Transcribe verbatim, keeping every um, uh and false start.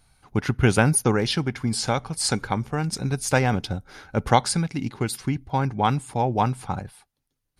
which represents the ratio between circle's circumference and its diameter, approximately equals three point one four one five.